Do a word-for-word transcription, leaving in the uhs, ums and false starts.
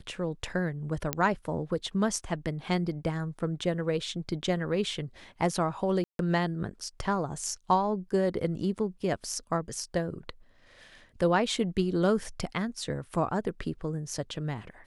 natural turn with a rifle which must have been handed down from generation to generation, as our holy commandments tell us all good and evil gifts are bestowed, though I should be loath to answer for other people in such a matter.